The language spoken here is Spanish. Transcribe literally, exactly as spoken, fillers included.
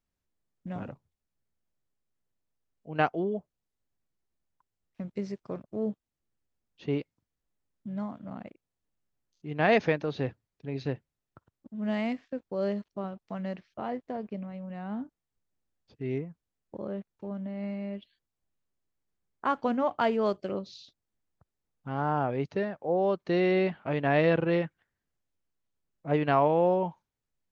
No. Claro. Una U. Empiece con U. Sí. No, no hay. Y una F entonces, tiene que ser. Una F, podés pa- poner falta, que no hay una A. Sí. Podés poner... Ah, con O hay otros. Ah, ¿viste? O, T, hay una R, hay una O.